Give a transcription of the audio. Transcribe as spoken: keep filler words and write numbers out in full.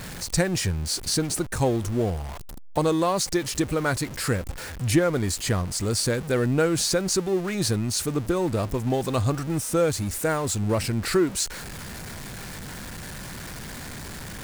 tensions since the Cold War. On a last-ditch diplomatic trip, Germany's chancellor said there are no sensible reasons for the build-up of more than one hundred thirty thousand Russian troops